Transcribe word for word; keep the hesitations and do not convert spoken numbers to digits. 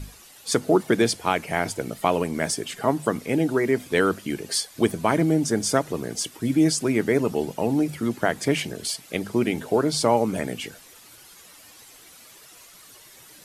Support for this podcast and the following message come from Integrative Therapeutics, with vitamins and supplements previously available only through practitioners, including Cortisol Manager.